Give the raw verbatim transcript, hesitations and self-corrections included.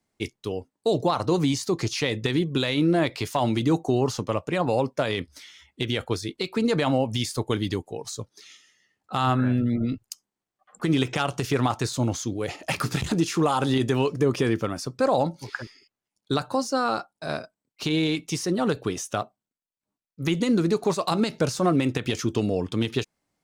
detto, oh guarda, ho visto che c'è David Blaine che fa un videocorso per la prima volta e, e via così. E quindi abbiamo visto quel videocorso. Um, okay. Quindi le carte firmate sono sue. Ecco, prima di ciulargli devo, devo chiedere il permesso. Però okay. la cosa eh, che ti segnalo è questa. Vedendo il videocorso, a me personalmente è piaciuto molto. Mi è piaciuto